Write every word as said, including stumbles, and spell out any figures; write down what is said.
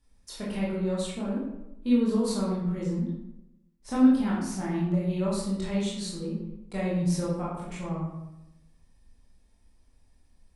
For Cagliostro, he was also imprisoned, some accounts saying that he ostentatiously gave himself up for trial.